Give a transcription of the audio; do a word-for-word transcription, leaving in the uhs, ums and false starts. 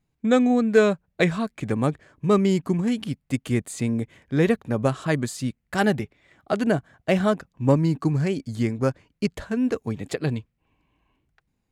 ꯅꯉꯣꯟꯗ ꯑꯩꯍꯥꯛꯀꯤꯗꯃꯛ ꯃꯃꯤ ꯀꯨꯝꯍꯩꯒꯤ ꯇꯤꯀꯦꯠꯁꯤꯡ ꯂꯩꯔꯛꯅꯕ ꯍꯥꯏꯕꯁꯤ ꯀꯥꯟꯅꯗꯦ, ꯑꯗꯨꯅ ꯑꯩꯍꯥꯛ ꯃꯃꯤ ꯀꯨꯝꯍꯩ ꯌꯦꯡꯕ ꯏꯊꯟꯗ ꯑꯣꯏꯅ ꯆꯠꯂꯅꯤ ꯫